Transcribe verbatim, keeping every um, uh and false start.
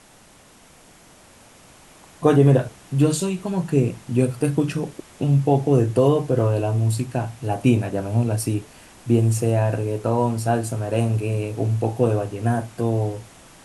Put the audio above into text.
Oye, mira, yo soy como que, yo te escucho un poco de todo, pero de la música latina, llamémosla así, bien sea reggaetón, salsa, merengue, un poco de vallenato.